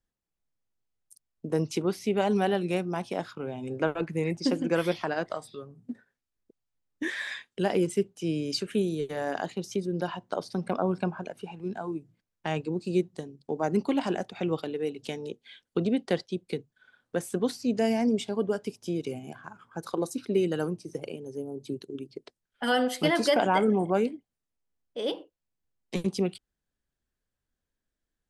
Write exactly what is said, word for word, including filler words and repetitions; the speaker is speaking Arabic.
ده انتي بصي بقى الملل جايب معاكي اخره، يعني لدرجة ان انتي مش عايزة تجربي الحلقات اصلا. لا يا ستي شوفي آه، اخر سيزون ده حتى اصلا كام اول كام حلقة فيه حلوين قوي، هيعجبوكي جدا. وبعدين كل حلقاته حلوة خلي بالك يعني، ودي بالترتيب كده. بس بصي ده يعني مش هياخد وقت كتير، يعني ه- هتخلصيه في ليلة لو انتي زهقانة زي ما انتي بتقولي كده. هو المشكلة مالكيش في بجد. العاب الموبايل؟ ايه؟ انتي مالكيش